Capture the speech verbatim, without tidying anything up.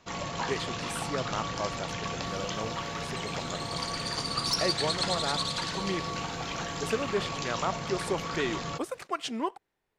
Deixa eu te amar por causa das coisas dela, não se comportar com ela. É igual namorar comigo. Você não deixa de me amar porque eu sou feio. Você que continua